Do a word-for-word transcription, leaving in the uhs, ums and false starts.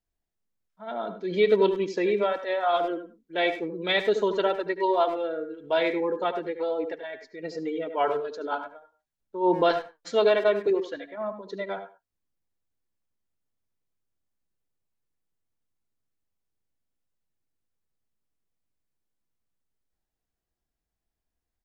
हाँ, तो ये तो बिल्कुल सही बात है। और लाइक मैं तो सोच रहा था, देखो अब बाई रोड का तो देखो इतना एक्सपीरियंस नहीं है पहाड़ों में चलाने का, तो बस वगैरह का भी कोई ऑप्शन है क्या वहाँ पहुँचने का?